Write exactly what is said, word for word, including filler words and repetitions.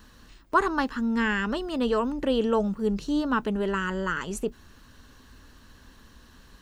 ว่าทำไมพังงาไม่มีนายกรัฐมนตรีลงพื้นที่มาเป็นเวลาหลายสิบ